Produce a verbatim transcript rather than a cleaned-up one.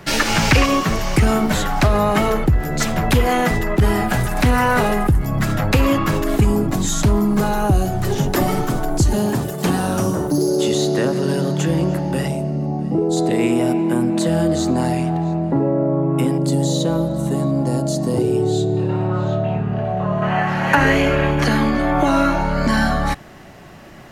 It comes all together now. It feels so much better now. Just have a little drink, babe. Stay up and turn this night into something that stays. I don't